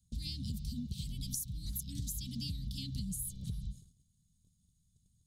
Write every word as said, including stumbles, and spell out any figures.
program of competitive sports on our state-of-the-art campus.